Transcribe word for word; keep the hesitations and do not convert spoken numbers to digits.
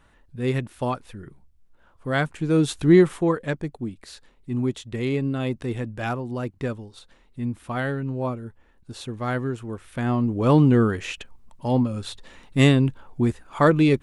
they had fought through. For after those three or four epic weeks, in which day and night they had battled like devils, in fire and water, the survivors were found well nourished, almost, and with hardly a